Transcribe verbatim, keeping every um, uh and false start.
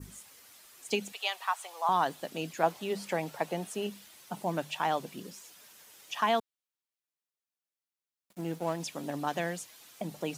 States began passing laws that made drug use during pregnancy a form of child abuse. Child newborns from their mothers and placed